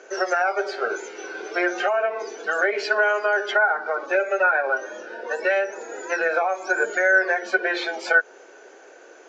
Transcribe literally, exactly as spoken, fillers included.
From Abbotsford. We have taught them to race around our track on Denman Island, and then it is off to the fair and exhibition circuit.